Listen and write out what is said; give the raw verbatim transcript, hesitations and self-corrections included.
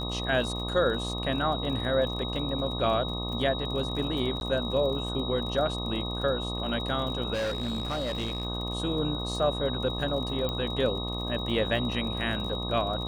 as cursed cannot inherit the kingdom of God, yet it was believed that those who were justly cursed on account of their impiety soon suffered the penalty of their guilt at the avenging hand of God,